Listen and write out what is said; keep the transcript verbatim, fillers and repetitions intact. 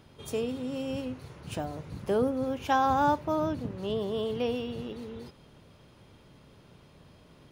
শব্দ সাপর মিলে।